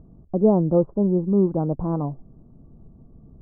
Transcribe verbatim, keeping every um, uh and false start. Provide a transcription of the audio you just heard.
Again, those fingers moved on the panel.